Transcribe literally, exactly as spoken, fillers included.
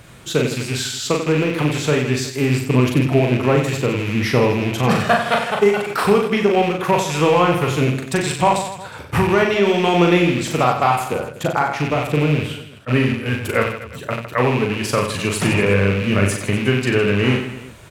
senses this, so they may come to say this is the most important, greatest overview show of all time. It could be the one that crosses the line for us and takes us past perennial nominees for that BAFTA to actual BAFTA winners. I mean, uh, I wouldn't limit yourself to just the uh, United Kingdom, do you know what I mean?